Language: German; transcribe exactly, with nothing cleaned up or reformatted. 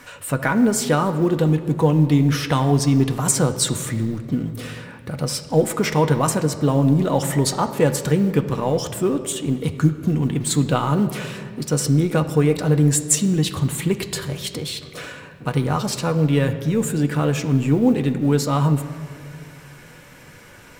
Vergangenes Jahr wurde damit begonnen, den Stausee mit Wasser zu fluten. Da das aufgestaute Wasser des Blauen Nil auch flussabwärts dringend gebraucht wird, in Ägypten und im Sudan, ist das Megaprojekt allerdings ziemlich konfliktträchtig. Bei der Jahrestagung der Geophysikalischen Union in den U S A haben